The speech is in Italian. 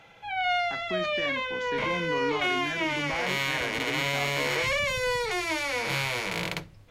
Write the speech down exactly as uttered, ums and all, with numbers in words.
A quel tempo, secondo Lorimer, Dubai era diventato